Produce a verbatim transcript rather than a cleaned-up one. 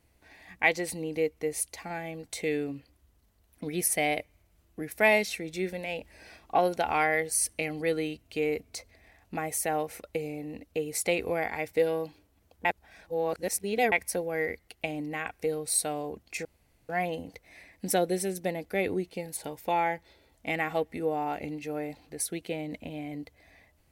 I just needed this time to reset, refresh, rejuvenate, all of the R's, and really get myself in a state where I feel I will just lead back to work and not feel so drained. And so this has been a great weekend so far, and I hope you all enjoy this weekend and